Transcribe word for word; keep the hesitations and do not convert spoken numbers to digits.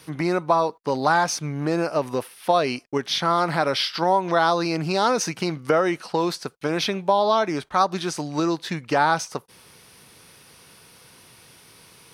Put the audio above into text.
being about the last minute of the fight, where Chan had a strong rally, and he honestly came very close to finishing Ballard. He was probably just a little too gassed to